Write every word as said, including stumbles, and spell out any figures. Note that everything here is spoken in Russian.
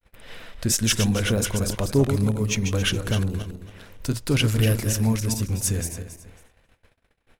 То есть слишком большая скорость потока и много очень больших камней. Тут тоже вряд ли сможешь достигнуть цели.